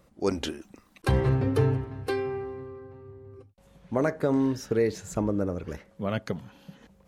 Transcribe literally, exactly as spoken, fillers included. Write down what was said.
ஒன்று. வணக்கம் சுரேஷ் சம்பந்தன் அவர்களே. வணக்கம்.